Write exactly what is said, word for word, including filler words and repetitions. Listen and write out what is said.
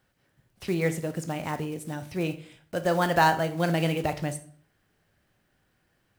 three years ago because my Abby is now three. But the one about like, when am I going to get back to my